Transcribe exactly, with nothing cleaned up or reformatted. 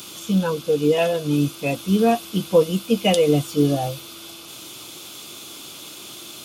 Máxima autoridad administrativa y política de la ciudad.